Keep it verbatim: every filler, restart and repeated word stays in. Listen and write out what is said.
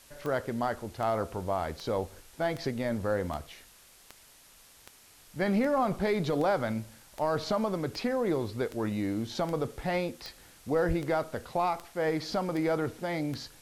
Trek and Michael Tyler provide. So thanks again very much. Then here on page eleven are some of the materials that were used, some of the paint, where he got the clock face, some of the other things